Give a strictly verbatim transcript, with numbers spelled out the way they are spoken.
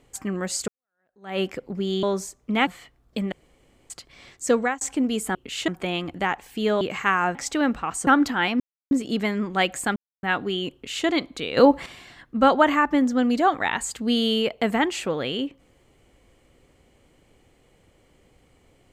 and restore like we in the past. So rest can be something that feel have next to impossible. Sometimes even like something that we shouldn't do. But what happens when we don't rest? We eventually